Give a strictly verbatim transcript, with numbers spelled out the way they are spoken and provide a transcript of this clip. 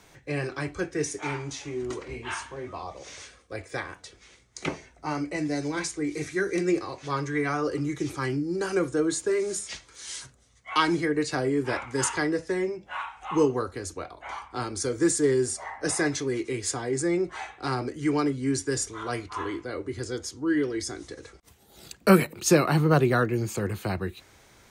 And I put this into a spray bottle like that. Um, and then lastly, if you're in the laundry aisle and you can find none of those things, I'm here to tell you that this kind of thing will work as well. Um, so this is essentially a sizing. Um, you want to use this lightly though, because it's really scented. Okay, so I have about a yard and a third of fabric.